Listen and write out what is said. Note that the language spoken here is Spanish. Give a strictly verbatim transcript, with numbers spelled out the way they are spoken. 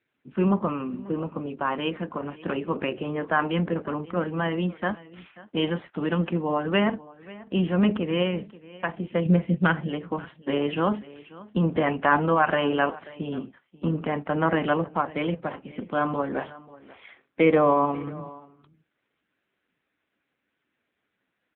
fuimos con fuimos con mi pareja, con nuestro hijo pequeño también, pero por un problema de visa, ellos tuvieron que volver y yo me quedé casi seis meses más lejos de ellos, intentando arreglar, sí, intentando arreglar los papeles para que se puedan volver. Pero